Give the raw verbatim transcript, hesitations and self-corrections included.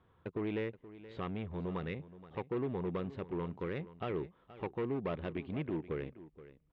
কৰিলে স্বামী হনুমানে সকলো মনোবাঞ্ছা পূৰণ কৰে আৰু সকলো বাধা বিঘিনি দূৰ কৰে।